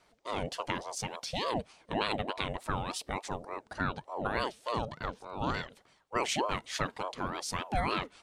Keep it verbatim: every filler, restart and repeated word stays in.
In two thousand seventeen, Amanda began to follow a spiritual group called My Field of Love, where she met shock guitarist Cyberia